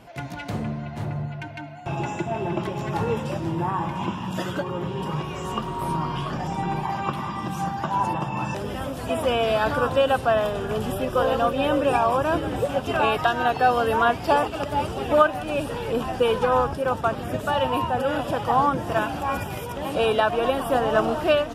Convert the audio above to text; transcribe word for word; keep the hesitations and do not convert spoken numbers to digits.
Hice acrotela para el veinticinco de noviembre ahora, eh, también acabo de marchar porque este, yo quiero participar en esta lucha contra eh, la violencia de la mujer.